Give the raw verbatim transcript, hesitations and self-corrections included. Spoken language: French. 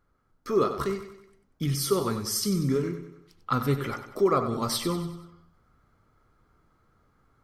Peu après, il sort un single avec la collaboration